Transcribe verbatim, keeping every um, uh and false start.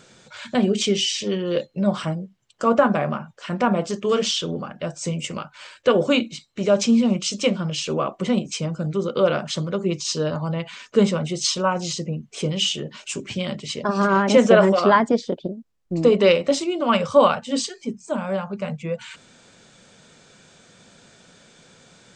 那尤其是那种含高蛋白嘛，含蛋白质多的食物嘛，要吃进去嘛。但我会比较倾向于吃健康的食物啊，不像以前可能肚子饿了什么都可以吃，然后呢更喜欢去吃垃圾食品、甜食、薯片啊这些。啊，你喜现在的话，欢吃垃圾食品？嗯。对对，但是运动完以后啊，就是身体自然而然会感觉